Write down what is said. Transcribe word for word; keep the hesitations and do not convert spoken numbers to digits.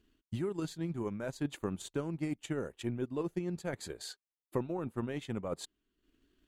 You're listening to a message from Stonegate Church in Midlothian, Texas. For more information about